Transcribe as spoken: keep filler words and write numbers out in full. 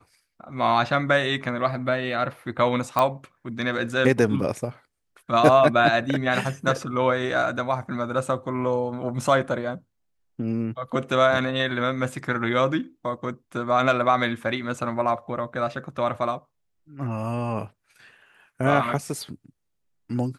ما هو عشان بقى ايه، كان الواحد بقى ايه عارف يكون اصحاب والدنيا بقت زي ادم الفل. بقى، صح. فاه بقى قديم يعني، حاسس نفسه اللي هو ايه اقدم واحد في المدرسه وكله ومسيطر يعني. امم. فكنت بقى يعني ايه اللي ماسك الرياضي، فكنت بقى انا اللي بعمل الفريق مثلا وبلعب كوره وكده عشان كنت بعرف العب. اه. ف... انا حاسس